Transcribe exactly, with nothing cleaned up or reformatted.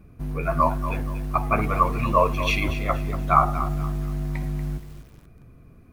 Quella notte apparivano illogici e affrettati.